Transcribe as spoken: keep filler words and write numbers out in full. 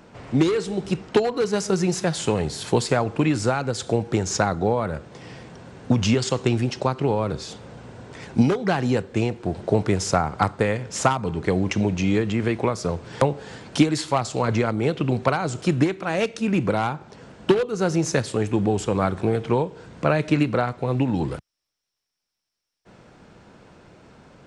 Mesmo que todas essas inserções fossem autorizadas compensar agora, o dia só tem vinte e quatro horas. Não daria tempo compensar até sábado, que é o último dia de veiculação. Então, que eles façam um adiamento de um prazo que dê para equilibrar todas as inserções do Bolsonaro que não entrou, para equilibrar com a do Lula.